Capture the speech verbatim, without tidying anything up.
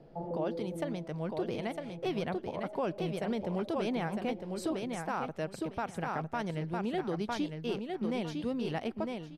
accolto inizialmente molto bene e viene accolto inizialmente molto bene anche su Kickstarter, perché parte una campagna nel duemiladodici e nel duemilaquattordici